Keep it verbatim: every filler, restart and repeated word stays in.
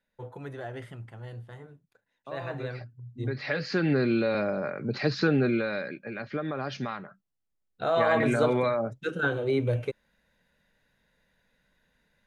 والكوميدي بقى رخم كمان، فاهم؟ مش اي اه، حد بتح... بيعمل كوميدي. بتحس ان ال... بتحس ان ال... الافلام ملهاش معنى. اه اه يعني اللي بالظبط، هو قصتها غريبة كده.